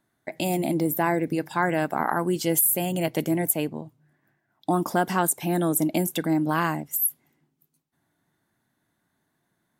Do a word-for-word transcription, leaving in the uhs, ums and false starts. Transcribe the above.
in and desire to be a part of, or are we just saying it at the dinner table, on Clubhouse panels and Instagram lives?